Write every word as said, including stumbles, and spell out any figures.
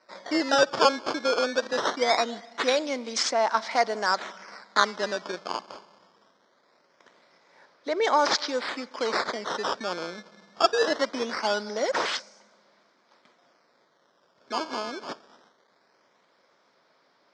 who may come to the end of this year and genuinely say, I've had enough, I'm going to give up. Let me ask you a few questions this morning. Have you ever been homeless? No hands.